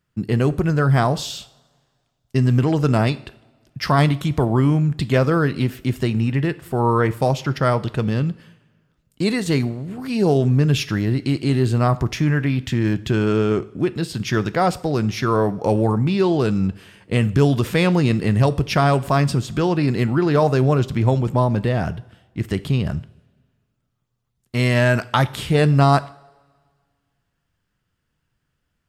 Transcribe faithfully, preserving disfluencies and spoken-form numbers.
and opening their house in the middle of the night, trying to keep a room together if, if they needed it for a foster child to come in. It is a real ministry. It, it is an opportunity to to witness and share the gospel and share a, a warm meal and and build a family and, and help a child find some stability. And, and really all they want is to be home with mom and dad if they can. And I cannot